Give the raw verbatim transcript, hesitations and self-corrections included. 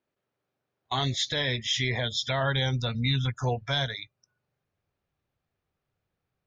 On stage she has starred in the musical "Betty".